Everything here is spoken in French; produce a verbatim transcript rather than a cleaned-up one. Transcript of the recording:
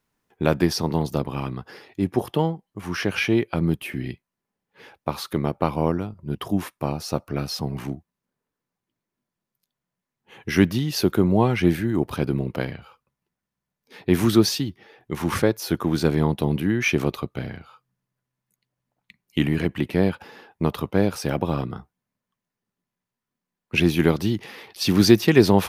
la descendance d'Abraham. Et pourtant, vous cherchez à me tuer, parce que ma parole ne trouve pas sa place en vous. Je dis ce que moi j'ai vu auprès de mon Père. Et vous aussi, vous faites ce que vous avez entendu chez votre Père. Ils lui répliquèrent, Notre Père, c'est Abraham. Jésus leur dit, Si vous étiez les enfants